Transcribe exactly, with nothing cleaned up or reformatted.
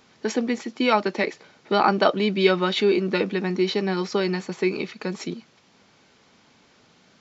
The simplicity of the text will undoubtedly be a virtue in the implementation and also in assessing efficacy.